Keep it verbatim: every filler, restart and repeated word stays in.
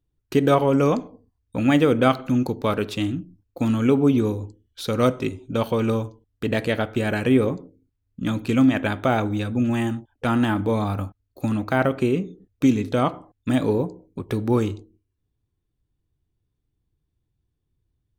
Ki doko lowo ongweco odok tung kupoto ceng kun olubo yo soroti doko lowo pi dakika pyera aryo nyo kilomita apar wiye abongwen tone aboro kun okato ki pilitok me o otoboi.